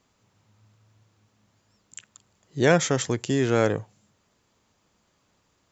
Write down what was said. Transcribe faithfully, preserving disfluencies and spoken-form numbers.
я шашлыки жарю